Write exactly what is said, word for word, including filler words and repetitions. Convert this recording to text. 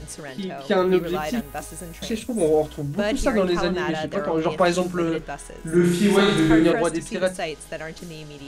Qui, qui est un objectif. Je trouve qu'on retrouve beaucoup ça dans les animés. Je sais pas, quand, genre par exemple le Luffy, ouais, il veut devenir roi des pirates.